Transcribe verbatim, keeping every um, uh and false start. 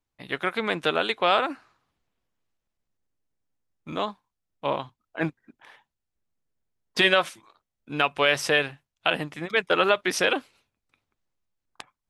Yo creo que inventó la licuadora, ¿no? Oh, en- sí, no, f- no puede ser. Argentina inventó los lapiceros.